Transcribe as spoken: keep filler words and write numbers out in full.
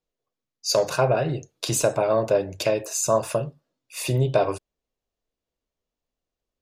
Son travail, qui s'apparente à une quête sans fin, finit par